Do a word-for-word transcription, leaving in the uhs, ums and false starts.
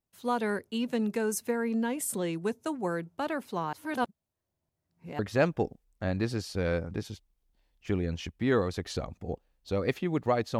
Flutter even goes very nicely with the word butterfly. For example, and this is uh, this is Julian Shapiro's example. So if you would write some